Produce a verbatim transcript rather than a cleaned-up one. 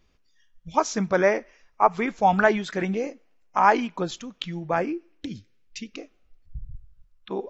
बहुत सिंपल है, आप वही फॉर्मूला यूज करेंगे, I equals to Q by T, ठीक है। तो